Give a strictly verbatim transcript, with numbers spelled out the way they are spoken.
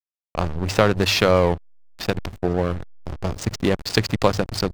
Uh, we started the show, seven four, about sixty, sixty plus episodes